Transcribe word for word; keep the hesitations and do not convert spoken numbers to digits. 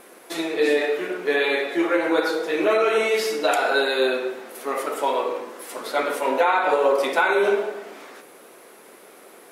Uh, current web technologies that, uh, for, for, for example, from G A P or Titanium.